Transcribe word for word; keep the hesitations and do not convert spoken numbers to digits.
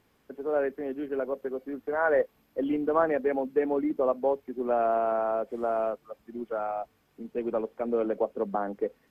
la lezione dei giudici della Corte Costituzionale e l'indomani abbiamo demolito la Boschi sulla, sulla, sulla sfiducia in seguito allo scandalo delle quattro banche.